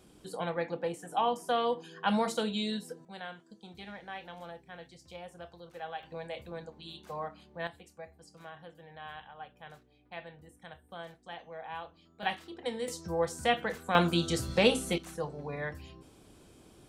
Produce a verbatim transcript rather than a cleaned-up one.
on a regular basis. Also, I more so use when I'm cooking dinner at night and I want to kind of just jazz it up a little bit. I like doing that during the week, or when I fix breakfast for my husband and I, I like kind of having this kind of fun flatware out. But I keep it in this drawer separate from the just basic silverware.